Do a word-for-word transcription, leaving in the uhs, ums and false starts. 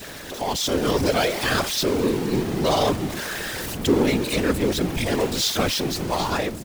Also know that I absolutely love doing interviews and panel discussions live.